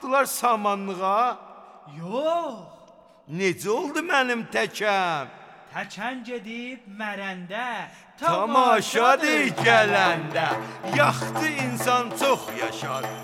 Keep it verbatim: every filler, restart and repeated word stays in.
Dılar samanlığa? Yox. Necə oldu mənim təkəm? Təkən gedib mərəndə, tamaşadır gələndə. Yaxdı insan çox yaşar.